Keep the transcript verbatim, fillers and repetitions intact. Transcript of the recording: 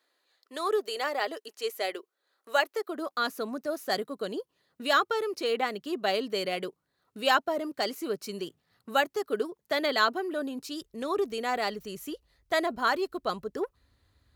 నూరు దీనారాలు ఇచ్చేశాడు. వర్తకుడు ఆ సొమ్ముతో సరుకు కొని, వ్యాపారం చేయడానికి బయలుదేరాడు. వ్యాపారం కలిసి వచ్చింది. వర్తకుడు తన లాభంలోనించి నూరు దీనారాలు తీసి తన భార్యకు పంపుతూ